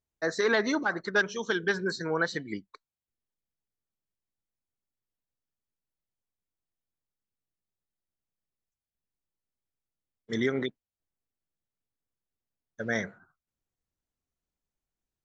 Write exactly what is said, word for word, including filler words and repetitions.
الاسئله دي وبعد كده نشوف البيزنس المناسب ليك. مليون جنيه. تمام.